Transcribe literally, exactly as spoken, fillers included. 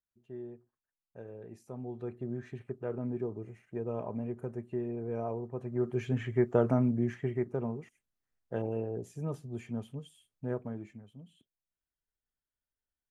ki e, İstanbul'daki büyük şirketlerden biri olur ya da Amerika'daki veya Avrupa'daki yurt dışındaki şirketlerden büyük şirketler olur. E, siz nasıl düşünüyorsunuz? Ne yapmayı düşünüyorsunuz?